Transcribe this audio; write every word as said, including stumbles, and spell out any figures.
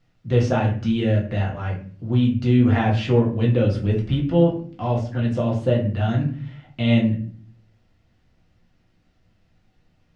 this idea that like we do have short windows with people all when it's all said and done. And